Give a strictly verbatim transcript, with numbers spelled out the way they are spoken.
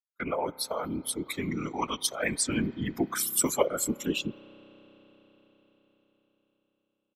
genaue Zahlen zum Kindle oder zu einzelnen E-Books zu veröffentlichen.